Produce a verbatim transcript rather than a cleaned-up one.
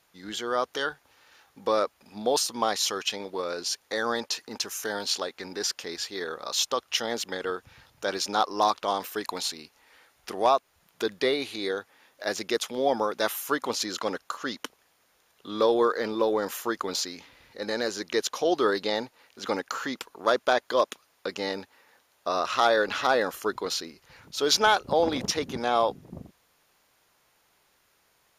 user out there, but most of my searching was errant interference, like in this case here, a stuck transmitter that is not locked on frequency. Throughout the day here, as it gets warmer, that frequency is going to creep lower and lower in frequency, and then as it gets colder again, it's going to creep right back up again, uh, higher and higher in frequency. So it's not only taking out